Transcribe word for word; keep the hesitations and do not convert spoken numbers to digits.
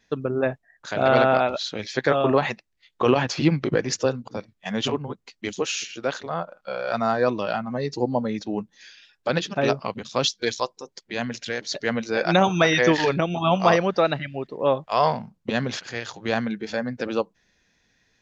اقسم بالله. خلي بالك بقى، اه. بص الفكره كل اه. واحد كل واحد فيهم بيبقى ليه ستايل مختلف. يعني جون ويك بيخش داخله آه، انا يلا انا ميت وهم ميتون. بانشر لا، ايوه. هو بيخش بيخطط بيعمل ترابس بيعمل زي انهم فخاخ. ميتون، هم هم اه هيموتوا، انا هيموتوا. اه. اه بيعمل فخاخ وبيعمل بيفهم انت بالظبط.